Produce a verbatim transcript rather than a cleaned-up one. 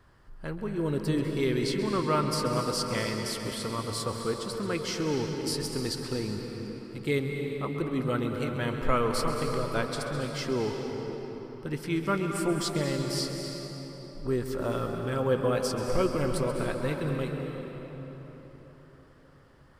And what you want to do here is you want to run some other scans with some other software just to make sure the system is clean. Again, I'm going to be running Hitman Pro or something like that just to make sure. But if you're running full scans with uh, Malwarebytes and programs like that, they're going to make